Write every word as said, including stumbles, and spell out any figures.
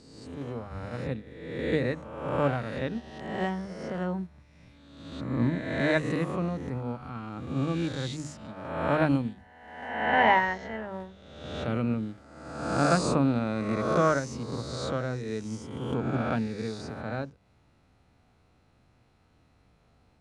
Hola, Raquel. Hello. Al teléfono tengo a Nomi Brzezinski. Hola, Nomi. Hola, hello. Shalom, Nomi. Ambas son directoras y profesoras del Instituto Ulpan Hebreo Sefarad.